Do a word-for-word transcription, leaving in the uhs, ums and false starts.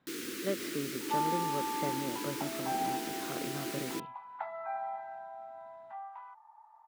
Let's face it, juggling work family and personal commitments is hard enough already.